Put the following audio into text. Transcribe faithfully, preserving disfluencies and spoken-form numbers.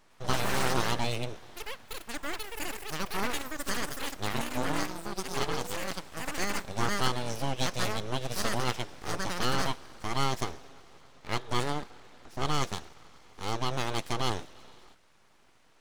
وقال لزوجته في المجلس الواحد وتفارق ثلاثا، عدها ثلاثا. هذا معنى كلام.